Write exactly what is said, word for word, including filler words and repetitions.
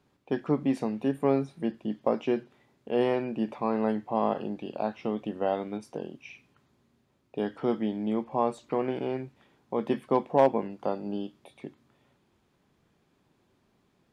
There could be some difference with the budget and the timeline part in the actual development stage. There could be new parts joining in or difficult problems that need to